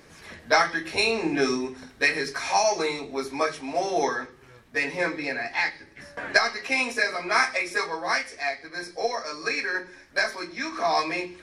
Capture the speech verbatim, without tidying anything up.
Doctor King knew that his calling was much more than him being an activist. Doctor King says, I'm not a civil rights activist or a leader. That's what you call me.